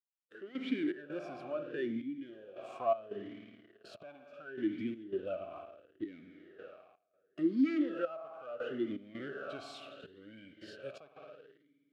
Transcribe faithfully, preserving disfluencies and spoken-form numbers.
Corruption, and this is one thing you know from spending time and dealing with Lebanon. Yeah. A little drop of corruption in the water just spreads. It's like